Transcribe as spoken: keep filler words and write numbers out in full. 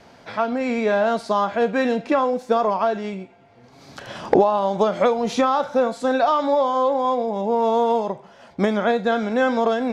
حمية صاحب الكوثر علي، واضح وشاخص الأمور من عدم نمر